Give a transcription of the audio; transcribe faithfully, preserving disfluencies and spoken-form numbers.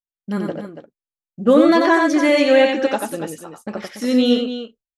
なんだろう、どんな感じで予約とかするんですか？なんか普通に